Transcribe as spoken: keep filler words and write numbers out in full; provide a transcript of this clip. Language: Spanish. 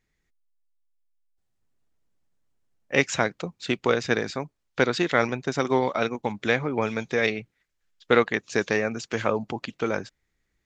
Exacto, sí puede ser eso. Pero sí, realmente es algo, algo complejo. Igualmente ahí espero que se te hayan despejado un poquito las